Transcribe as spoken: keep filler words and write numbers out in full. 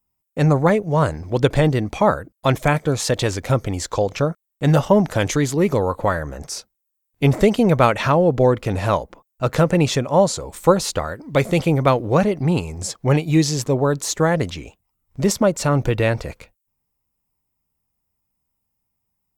And the right one will depend in part on factors such as a company's culture and the home country's legal requirements. In thinking about how a board can help, a company should also first start by thinking about what it means when it uses the word strategy. This might sound pedantic.